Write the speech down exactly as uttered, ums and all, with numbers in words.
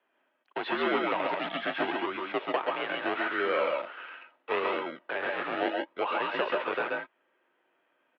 我其实我脑子里一直就有一幅画面，就是呃，改革我我很小的时候在